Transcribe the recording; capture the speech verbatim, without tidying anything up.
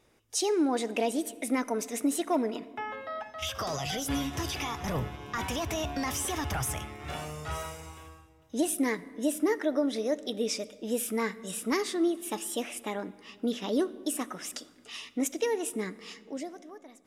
Чем может грозить знакомство с насекомыми? школа жизни точка ру. Ответы на все вопросы. Весна. Весна кругом живет и дышит. Весна, весна шумит со всех сторон. Михаил Исаковский. Наступила весна. Уже вот-вот расп...